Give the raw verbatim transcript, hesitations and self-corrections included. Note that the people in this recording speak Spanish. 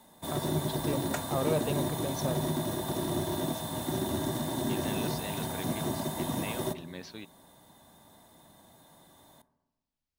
Hace mucho tiempo. Ahora la tengo que pensar. Y es en los, en los prefijos, el neo, el meso y